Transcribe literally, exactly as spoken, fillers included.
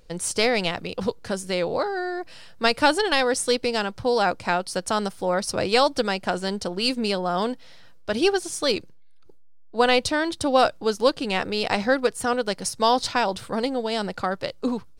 and staring at me, because they were. My cousin and I were sleeping on a pull-out couch that's on the floor, so I yelled to my cousin to leave me alone, but he was asleep. When I turned to what was looking at me, I heard what sounded like a small child running away on the carpet. Ooh,